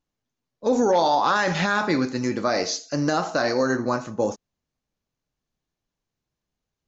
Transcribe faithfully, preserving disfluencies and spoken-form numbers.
Overall, I'm happy with the new device, enough that I ordered one for both